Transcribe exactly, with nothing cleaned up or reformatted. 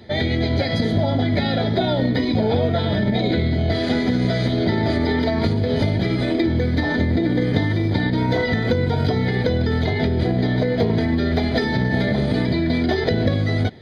In Texas, oh my God, I found people hold on me.